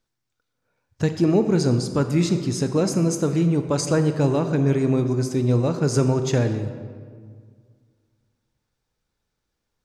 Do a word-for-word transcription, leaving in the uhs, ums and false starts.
Таким образом, сподвижники, согласно наставлению посланника Аллаха, мир ему и благословение Аллаха, замолчали.